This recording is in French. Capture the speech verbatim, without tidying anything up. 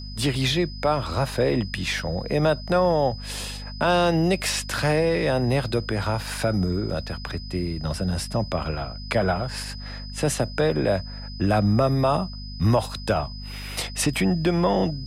dirigé par Raphaël Pichon. Et maintenant, un extrait, un air d'opéra fameux, interprété dans un instant par la Calas. Ça s'appelle « La Mamma Morta ». C'est une demande